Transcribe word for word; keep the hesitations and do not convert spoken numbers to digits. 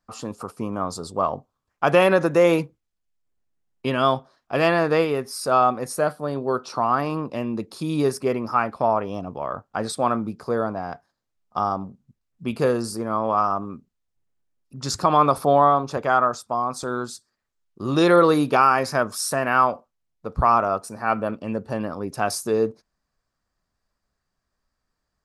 option for females as well. At the end of the day, you know, at the end of the day, it's um, it's definitely worth trying, and the key is getting high quality Anavar. I just want to be clear on that, um, because you know, um, just come on the forum, check out our sponsors. Literally, guys have sent out the products and have them independently tested.